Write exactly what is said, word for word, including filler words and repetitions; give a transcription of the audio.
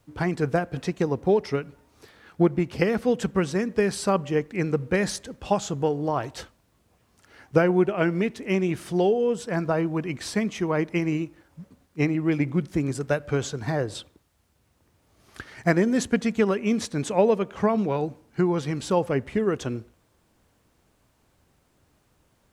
painted that particular portrait would be careful to present their subject in the best possible light. They would omit any flaws and they would accentuate any, any really good things that that person has. And in this particular instance, Oliver Cromwell, who was himself a Puritan,